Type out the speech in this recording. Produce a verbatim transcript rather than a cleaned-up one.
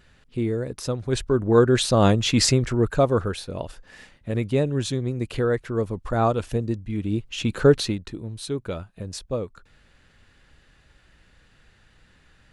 Here, at some whispered word or sign, she seemed to recover herself, and again resuming the character of a proud, offended beauty, she curtsied to Umsuka and spoke.